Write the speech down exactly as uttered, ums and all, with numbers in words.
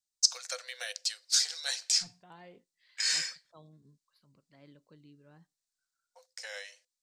ascoltarmi Matthew, il Matthew. Ma dai, ma questo è un, questo è un bordello quel libro, eh. Ok.